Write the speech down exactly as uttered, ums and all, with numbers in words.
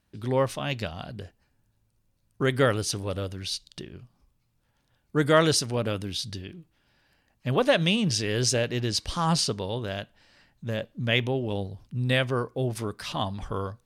glorify God, regardless of what others do. Regardless of what others do. And what that means is that it is possible that, that Mabel will never overcome her